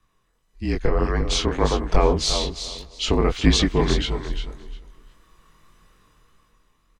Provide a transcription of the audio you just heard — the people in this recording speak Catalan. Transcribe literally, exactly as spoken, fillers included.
i acabaments ornamentals sobre fris i cornisa.